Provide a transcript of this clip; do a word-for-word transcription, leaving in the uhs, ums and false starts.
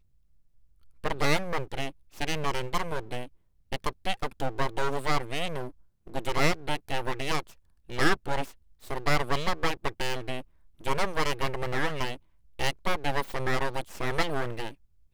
ਪ੍ਰਧਾਨ ਮੰਤਰੀ ਸ੍ਰੀ ਨਰਿੰਦਰ ਮੋਦੀ ਇਕੱਤੀ ਅਕਤੂਬਰ ਦੋ ਹਜ਼ਾਰ ਵੀਹ ਨੂੰ ਗੁਜਰਾਤ ਦੇ ਕੇਵਡੀਆ 'ਚ ਲੋਹ ਪੁਰਸ਼ ਸਰਦਾਰ ਵੱਲਭ ਭਾਈ ਪਟੇਲ ਦੀ ਜਨਮ ਵਰ੍ਹੇਗੰਢ ਮਨਾਉਣ ਲਈ ਏਕਤਾ ਦਿਵਸ ਸਮਾਰੋਹ ਵਿੱਚ ਸ਼ਾਮਲ ਹੋਣਗੇ।